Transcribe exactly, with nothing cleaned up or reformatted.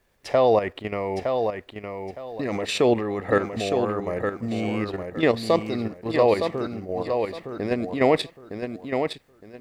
tell like, you know, tell like, you know, tell, you know, my shoulder would hurt, my more, shoulder might hurt, knees, or my, you know, something was always hurting more, was always hurting, and then, you know, once you, and then, you know, once you, and then.